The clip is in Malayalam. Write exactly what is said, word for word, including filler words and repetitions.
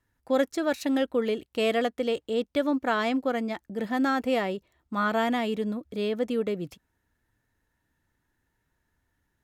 കുറച്ചു വർഷങ്ങൾക്കുള്ളിൽ കേരളത്തിലെ ഏറ്റവും പ്രായം കുറഞ്ഞ ഗൃഹനാഥയായി മാറാനായിരുന്നു രേവതിയുടെ വിധി